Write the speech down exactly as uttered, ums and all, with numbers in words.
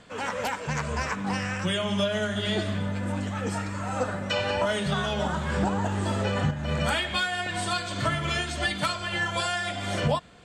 We on there yet? Praise the Lord. Amen. Such a privilege to be coming your way.